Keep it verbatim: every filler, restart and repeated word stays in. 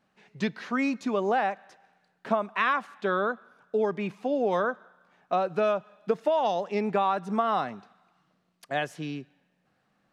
Decree to elect come after or before uh, the, the fall in God's mind, as he